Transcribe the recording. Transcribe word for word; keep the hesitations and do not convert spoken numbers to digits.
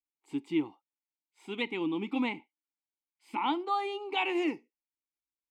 土よ、すべてを飲み込め。サンドインガルフ。